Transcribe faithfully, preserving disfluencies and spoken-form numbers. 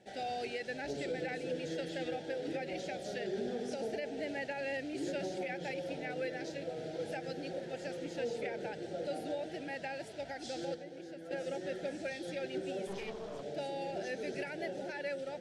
To jedenaście medali Mistrzostw Europy U dwadzieścia trzy, to srebrny medal Mistrzostw Świata i finały naszych zawodników podczas Mistrzostw Świata, to złoty medal w skokach do wody Mistrzostw Europy w konkurencji olimpijskiej, to wygrane Puchary Europy